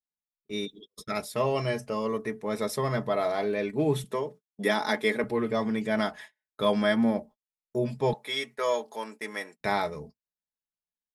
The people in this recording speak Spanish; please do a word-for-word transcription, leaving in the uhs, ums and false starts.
y sazones, todos los tipos de sazones para darle el gusto. Ya aquí en República Dominicana comemos un poquito condimentado.